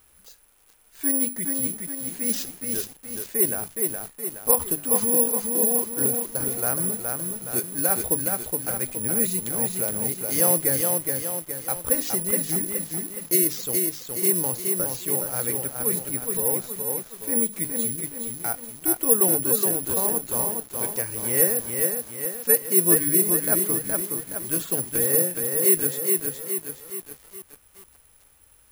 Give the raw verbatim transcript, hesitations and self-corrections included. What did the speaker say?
Funicuti, fils de Féla, porte toujours haut la flamme de l'afrobeat avec une musique enflammée et engagée. Après ses débuts et son émancipation avec de Positive Force, Funicuti a tout au long de ses trente ans de carrière fait évoluer l'afrobeat de son père et de